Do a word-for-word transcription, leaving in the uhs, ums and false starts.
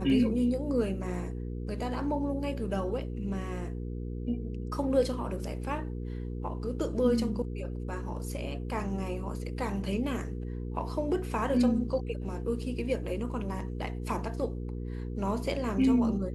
ví dụ như Ừm. những người mà người ta đã mông lung ngay từ đầu ấy, mà Ừm. không đưa cho họ được giải pháp, họ cứ tự bơi trong Ừm. công việc và họ sẽ càng ngày họ sẽ càng thấy nản, họ không bứt phá được trong Ừm. công việc, mà đôi khi cái việc đấy nó còn là lại phản tác dụng, nó sẽ làm cho mọi Ừm. người